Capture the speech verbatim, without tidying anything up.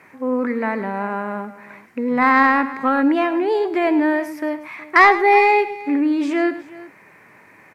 Oh là là, la première nuit de noces, avec lui je